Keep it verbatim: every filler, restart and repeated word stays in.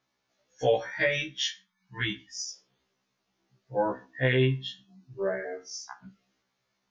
For H res. For H res.